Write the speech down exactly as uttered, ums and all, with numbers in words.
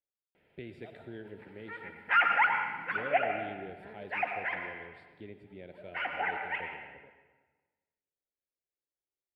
basic career information. Where are we with Heisman Trophy winners getting to the N F L and making a big